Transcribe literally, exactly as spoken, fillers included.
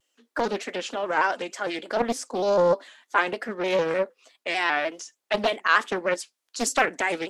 go the traditional route. They tell you to go to school, find a career, and and then afterwards just start diving